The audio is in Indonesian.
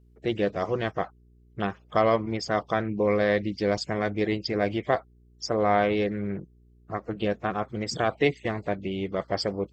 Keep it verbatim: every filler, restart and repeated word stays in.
Tiga tahun ya, Pak. Nah, kalau misalkan boleh dijelaskan lebih rinci lagi, Pak, selain uh, kegiatan administratif yang tadi Bapak sebut